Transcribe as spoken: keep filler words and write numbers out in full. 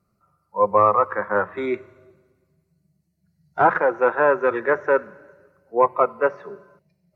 وباركها فيه، أخذ هذا الجسد وقدسه